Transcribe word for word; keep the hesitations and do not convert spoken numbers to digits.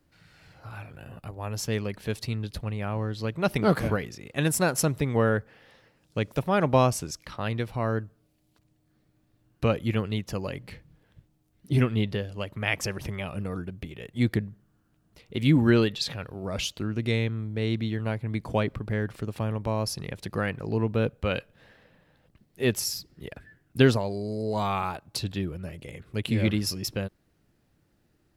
I don't know. I want to say like fifteen to twenty hours, like nothing okay. crazy. And it's not something where like the final boss is kind of hard, but you don't need to like, you don't need to like max everything out in order to beat it. You could, if you really just kind of rush through the game, maybe you're not going to be quite prepared for the final boss and you have to grind a little bit, but it's, yeah, there's a lot to do in that game. Like you yeah. could easily spend